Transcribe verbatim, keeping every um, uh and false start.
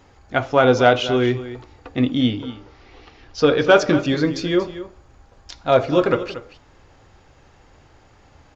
F flat is actually an E. So if that's confusing to you, uh, if you look at a